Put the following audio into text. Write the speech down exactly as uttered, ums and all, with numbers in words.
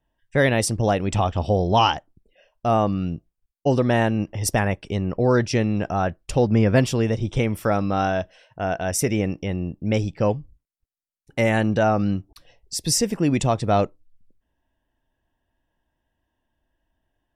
Very nice and polite, and we talked a whole lot. Um, older man, Hispanic in origin, uh, told me eventually that he came from uh, a, a city in, in Mexico. And um, specifically, we talked about